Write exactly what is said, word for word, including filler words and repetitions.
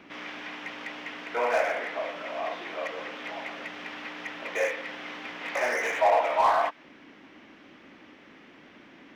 Don't have Henry call him, no. I'll see how it goes this morning. Okay? Henry can call tomorrow.